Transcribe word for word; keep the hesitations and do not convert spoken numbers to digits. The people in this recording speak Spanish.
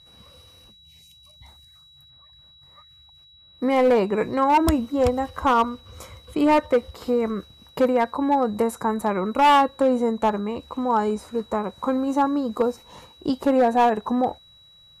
Me alegro. No, muy bien acá. Fíjate que quería como descansar un rato y sentarme como a disfrutar con mis amigos y quería saber como